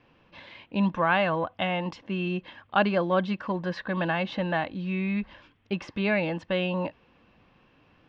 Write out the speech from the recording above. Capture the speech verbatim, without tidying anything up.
in Braille and the ideological discrimination that you experience being